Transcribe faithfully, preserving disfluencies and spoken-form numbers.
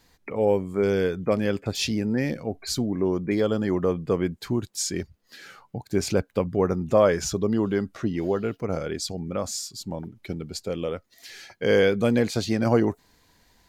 av eh, Daniel Tascini och solodelen är gjord av David Turzi. Och det är släppt av Board and Dice. Och de gjorde en pre-order på det här i somras som man kunde beställa det. Eh, Daniel Tascini har gjort